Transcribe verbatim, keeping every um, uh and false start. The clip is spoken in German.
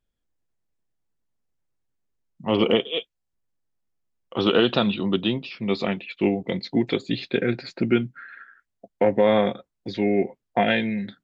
Also, äh, also Eltern nicht unbedingt. Ich finde das eigentlich so ganz gut, dass ich der Älteste bin. Aber so ein